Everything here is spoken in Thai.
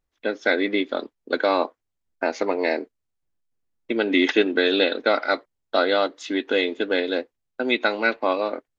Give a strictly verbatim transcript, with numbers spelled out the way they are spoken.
การศึกษาที่ดีก่อนแล้วก็หาสมัครงานที่มันดีขึ้นไปเรื่อยๆแล้วก็อัพต่อยอดชีวิตตัวเองขึ้นไปเรื่อยๆถ้ามีตังค์มากพอก็